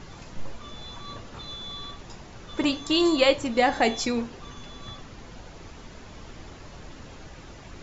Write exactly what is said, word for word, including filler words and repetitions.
Прикинь, я тебя хочу.